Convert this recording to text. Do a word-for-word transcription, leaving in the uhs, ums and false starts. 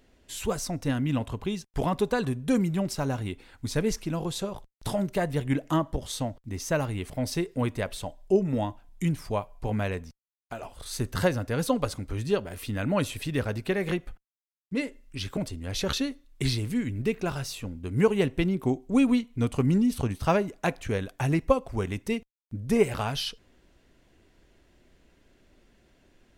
soixante et un mille entreprises pour un total de deux millions de salariés. Vous savez ce qu'il en ressort ? trente-quatre virgule un pour cent des salariés français ont été absents au moins une fois pour maladie. Alors c'est très intéressant parce qu'on peut se dire bah, finalement il suffit d'éradiquer la grippe. Mais j'ai continué à chercher et j'ai vu une déclaration de Muriel Pénicaud, oui oui, notre ministre du Travail actuelle, à l'époque où elle était D R H.